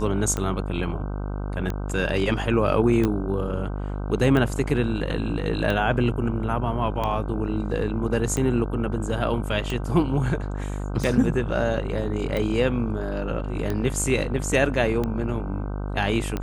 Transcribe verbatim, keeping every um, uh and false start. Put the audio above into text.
معظم الناس اللي انا بكلمهم. كانت ايام حلوه قوي و... ودايما افتكر ال... ال... الالعاب اللي كنا بنلعبها مع بعض والمدرسين اللي كنا بنزهقهم في عيشتهم و... كان بتبقى يعني ايام، يعني نفسي نفسي ارجع يوم منهم اعيشه